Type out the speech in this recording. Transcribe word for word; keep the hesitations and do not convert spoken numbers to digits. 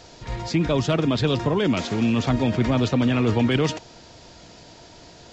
sin causar demasiados problemas. Según nos han confirmado esta mañana los bomberos,